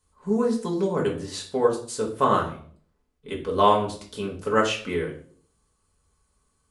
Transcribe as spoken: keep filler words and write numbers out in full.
Who is the lord of this forest so fine? It belongs to King Thrushbeard.